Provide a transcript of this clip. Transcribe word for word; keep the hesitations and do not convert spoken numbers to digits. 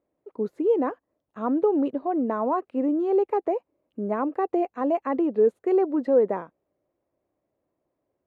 ᱠᱩᱥᱤᱭᱮᱱᱟ ᱟᱢ ᱫᱚ ᱢᱤᱫ ᱦᱚᱲ ᱱᱟᱣᱟ ᱠᱤᱨᱤᱧᱤᱭᱟᱹ ᱞᱮᱠᱟᱛᱮ ᱧᱟᱢ ᱠᱟᱛᱮ ᱟᱞᱮ ᱟᱹᱰᱤ ᱨᱟᱹᱥᱠᱟᱹ ᱞᱮ ᱵᱩᱡᱷᱟᱹᱣ ᱮᱫᱟ ᱾